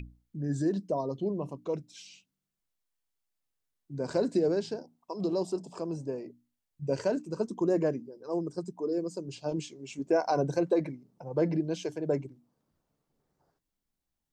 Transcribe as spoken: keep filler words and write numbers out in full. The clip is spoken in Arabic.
نزلت على طول ما فكرتش. دخلت يا باشا الحمد لله وصلت في خمس دقايق. دخلت دخلت الكليه جري، يعني اول ما دخلت الكليه مثلا مش همشي مش بتاع، انا دخلت اجري، انا بجري الناس شايفاني بجري.